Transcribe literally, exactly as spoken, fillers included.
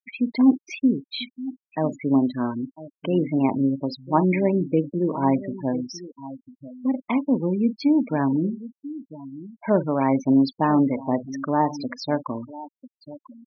If you don't teach, Elsie went on, gazing at me with those wondering big blue eyes of hers, whatever will you do, Brownie? Her horizon was bounded by this galactic circle.